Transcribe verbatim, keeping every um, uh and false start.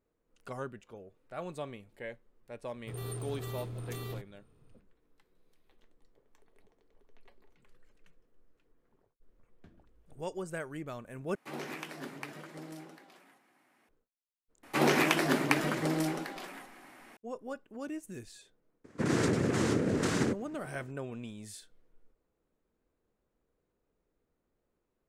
Garbage goal. That one's on me, okay? That's on me. Goalie's fault. I'll take the blame there. What was that rebound? And what... What, what, what is this? No wonder I have no knees.